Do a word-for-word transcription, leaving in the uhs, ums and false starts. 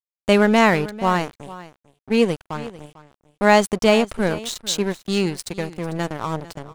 They were married quietly, really quietly, for as the day approached, she refused to go through another Oniton.